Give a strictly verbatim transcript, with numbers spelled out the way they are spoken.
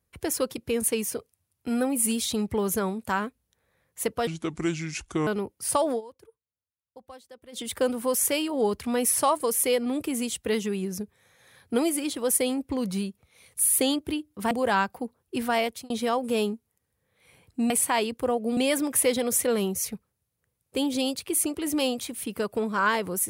A pessoa que pensa isso, não existe implosão, tá? Você pode estar prejudicando só o outro, ou pode estar prejudicando você e o outro, mas só você, nunca existe prejuízo. Não existe você implodir. Sempre vai buraco e vai atingir alguém. Vai sair por algum, mesmo que seja no silêncio. Tem gente que simplesmente fica com raiva, ou se